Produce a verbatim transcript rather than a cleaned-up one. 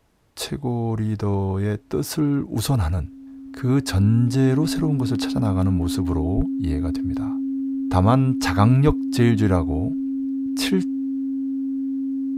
최고 리더의 뜻을 우선하는 그 전제로 새로운 것을 찾아나가는 모습으로 이해가 됩니다. 다만 자강력 제일주의라고 칠